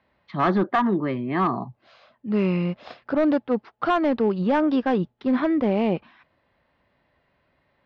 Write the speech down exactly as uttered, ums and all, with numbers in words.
좋아졌다는 거예요. 네. 그런데 또 북한에도 이항기가 있긴 한데